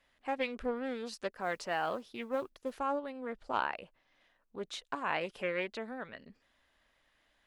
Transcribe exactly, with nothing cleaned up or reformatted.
Having perused the cartel, he wrote the following reply, which I carried to Hermann.